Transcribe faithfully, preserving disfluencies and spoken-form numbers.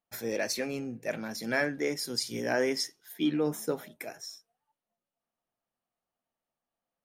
Federación Internacional de Sociedades Filosóficas.